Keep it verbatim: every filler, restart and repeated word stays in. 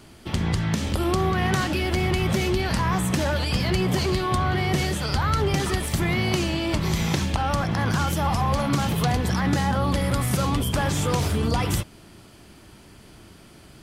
Who likes